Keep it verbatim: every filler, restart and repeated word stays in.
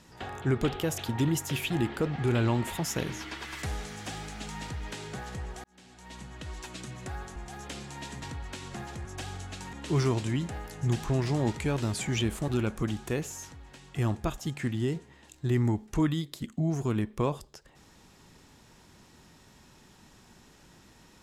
le podcast qui démystifie les codes de la langue française. Aujourd'hui, nous plongeons au cœur d'un sujet fond de la politesse, et en particulier les mots polis qui ouvrent les portes